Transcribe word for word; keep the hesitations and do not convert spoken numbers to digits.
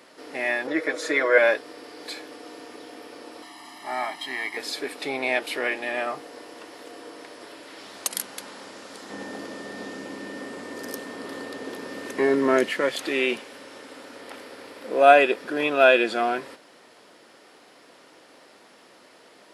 And you can see we're at, oh gee, I guess fifteen amps right now. And my trusty light, green light is on.